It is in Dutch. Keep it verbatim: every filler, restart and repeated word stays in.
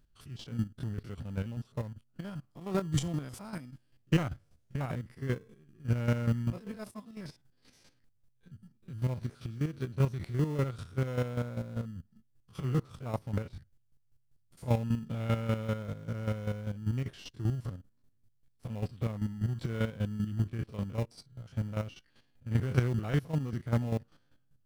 is en toen weer terug naar Nederland gekomen. Ja, wat een bijzondere ervaring. Ja, ja, ik... Uh, um, wat heb je daarvan geleerd? Wat ik geleerd heb, dat ik heel erg uh, gelukkig daarvan werd. Van uh, uh, niks te hoeven. Van altijd daar moeten en je moet dit en dat, agenda's. En ik werd er heel blij van dat ik helemaal